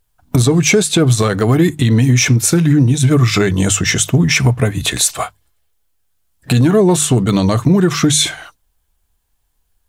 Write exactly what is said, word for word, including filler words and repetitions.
За участие в заговоре, имеющем целью низвержение существующего правительства. Генерал, особенно нахмурившись,